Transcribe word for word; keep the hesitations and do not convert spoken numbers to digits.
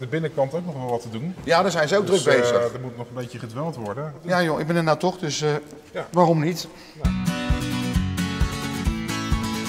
De binnenkant ook nog wel wat te doen. Ja, daar zijn ze ook dus, druk bezig. Uh, er moet nog een beetje gedweld worden. Ja joh, ik ben er nou toch, dus uh, ja. Waarom niet? Ja.